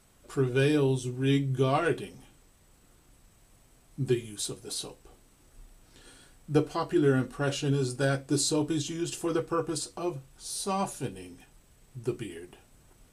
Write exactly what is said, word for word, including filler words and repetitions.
prevails regarding the use of the soap. The popular impression is that the soap is used for the purpose of softening the beard.